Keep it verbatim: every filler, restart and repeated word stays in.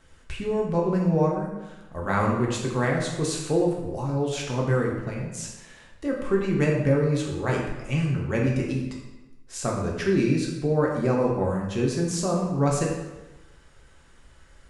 pure bubbling water, around which the grass was full of wild strawberry plants, their pretty red berries ripe and ready to eat. Some of the trees bore yellow oranges and some russet